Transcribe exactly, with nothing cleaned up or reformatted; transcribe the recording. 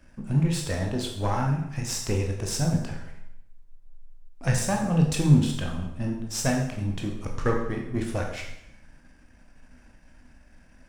understand is why I stayed at the cemetery. I sat on a tombstone and sank into appropriate reflection.